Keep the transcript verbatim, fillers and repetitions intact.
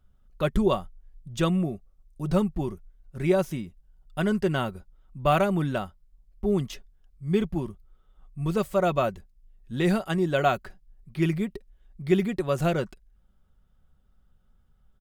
कठुआ, जम्मू, उधमपूर, रियासी, अनंतनाग, बारामुल्ला, पूंछ, मिरपूर, मुझफ्फराबाद, लेह आणि लडाख, गिलगिट, गिलगिट वझारत